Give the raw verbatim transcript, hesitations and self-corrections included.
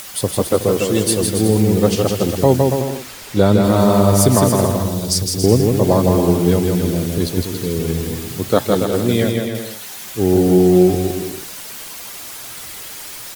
صفحة ثلاثة وعشرين صابون يرشح للحب، لأنها سمعت عن صابون طبعا اليوم الفيسبوك متاح للجميع. و